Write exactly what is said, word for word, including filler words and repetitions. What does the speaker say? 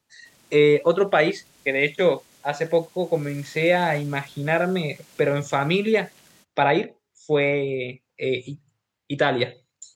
Eh, otro país que de hecho hace poco comencé a imaginarme, pero en familia, para ir, fue eh, Italia.